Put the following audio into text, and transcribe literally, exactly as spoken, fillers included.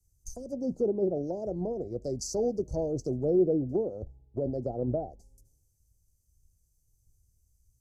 probably could have made a lot of money if they'd sold the cars the way they were when they got them back.